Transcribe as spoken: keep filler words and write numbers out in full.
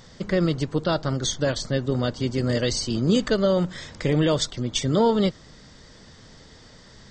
депутатом Государственной Думы от «Единой России» Никоновым, кремлевскими чиновниками.